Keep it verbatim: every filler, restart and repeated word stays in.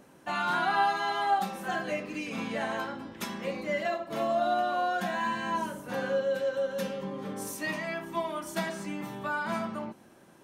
Falsa alegria em teu coração, sem forças se faltam.